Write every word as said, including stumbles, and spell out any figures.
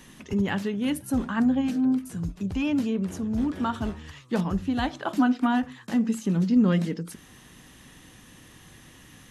in die Ateliers zum Anregen, zum Ideen geben, zum Mut machen, ja, und vielleicht auch manchmal ein bisschen um die Neugierde zu